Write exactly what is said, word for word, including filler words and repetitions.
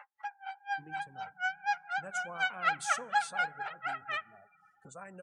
me tonight. And that's why I'm so excited about being here tonight, because I know